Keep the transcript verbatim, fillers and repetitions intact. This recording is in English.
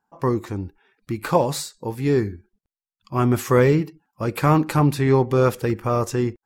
broken because of you. I'm afraid I can't come to your birthday party